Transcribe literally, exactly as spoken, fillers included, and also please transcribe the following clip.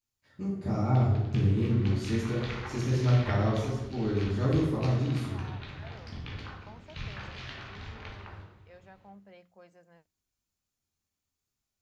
Um carro, prêmio, cesta cesta de Natal, essas coisas. Já ouviu falar disso? Cara, não, com certeza. Inclusive, eu já comprei coisas, né?